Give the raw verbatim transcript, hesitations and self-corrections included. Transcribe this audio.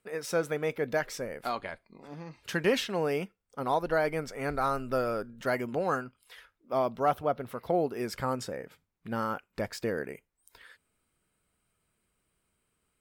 it says they make a dex save. Oh, okay. Mm-hmm. Traditionally, on all the dragons and on the Dragonborn, uh, breath weapon for cold is con save, not dexterity.